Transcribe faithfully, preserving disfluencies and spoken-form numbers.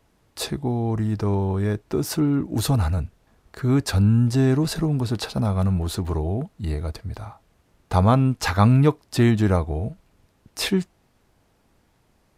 최고 리더의 뜻을 우선하는 그 전제로 새로운 것을 찾아나가는 모습으로 이해가 됩니다. 다만 자강력 제일주의라고 칠